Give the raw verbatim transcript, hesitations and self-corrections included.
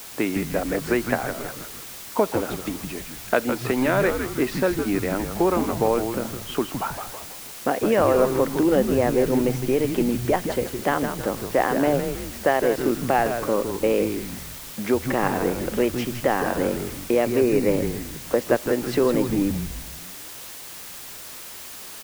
Tesi da mezza Italia. Cosa la spinge ad insegnare e salire ancora una volta sul palco? Ma io ho la fortuna di avere un mestiere che mi piace tanto. Cioè, a me stare sul palco e giocare, recitare e avere questa attenzione di